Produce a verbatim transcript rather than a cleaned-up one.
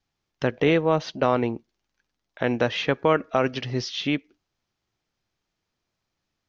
The day was dawning, and the shepherd urged his sheep